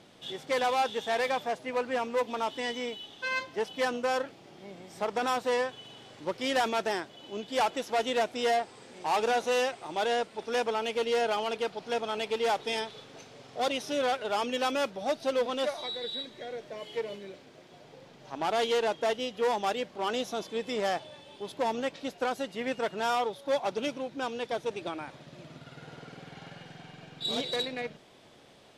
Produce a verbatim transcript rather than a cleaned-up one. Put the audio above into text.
इसके अलावा दशहरे का फेस्टिवल भी हम लोग मनाते हैं जी, जिसके अंदर सरदना से वकील अहमद हैं, उनकी आतिशबाजी रहती है। आगरा से हमारे पुतले बनाने के लिए, रावण के पुतले बनाने के लिए आते हैं। और इस रामलीला में बहुत से लोगों ने, आकर्षण क्या रहता है आपके रामलीला? हमारा ये रहता है जी, जो हमारी पुरानी संस्कृति है उसको हमने किस तरह से जीवित रखना है और उसको आधुनिक रूप में हमने कैसे दिखाना है। पहली नाइट